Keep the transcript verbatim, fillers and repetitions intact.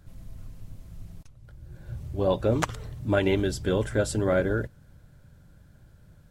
Welcome. My name is Bill Tressenreiter.